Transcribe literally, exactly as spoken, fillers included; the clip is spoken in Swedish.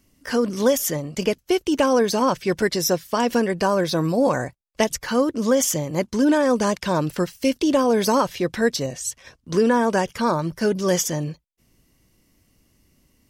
Code LISTEN to get fifty dollars off your purchase of five hundred dollars or more. That's code LISTEN at Blue Nile dot com for fifty dollars off your purchase. Blue Nile dot com, code LISTEN.